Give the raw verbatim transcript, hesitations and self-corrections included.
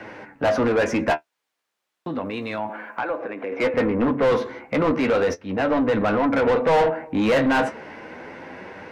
Las universitarias su dominio a los treinta y siete minutos en un tiro de esquina donde el balón rebotó y Edna